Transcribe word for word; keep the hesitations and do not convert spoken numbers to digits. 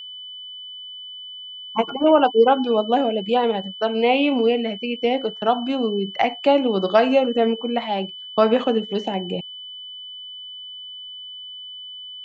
هتلاقيه ولا بيربي والله ولا بيعمل، هتفضل نايم وهي اللي هتيجي تاكل تربي وتأكل وتغير وتعمل كل حاجة، هو بياخد الفلوس على الجاهز.